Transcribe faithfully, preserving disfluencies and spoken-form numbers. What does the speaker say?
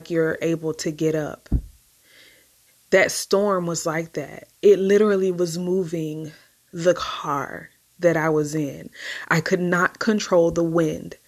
you're able to get up. That storm was like that. It literally was moving the car that I was in. I could not control the wind.